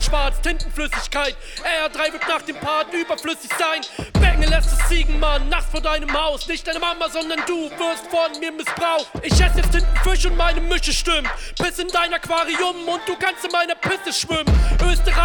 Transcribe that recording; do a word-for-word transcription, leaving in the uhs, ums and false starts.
Schwarz, Tintenflüssigkeit. R drei wird nach dem Part überflüssig sein. Bänge lässt es siegen, Mann, nachts vor deinem Haus. Nicht deine Mama, sondern du wirst von mir missbraucht. Ich esse jetzt Tintenfisch und meine Mische stimmt. Piss in dein Aquarium und du kannst in meiner Pisse schwimmen. Österreich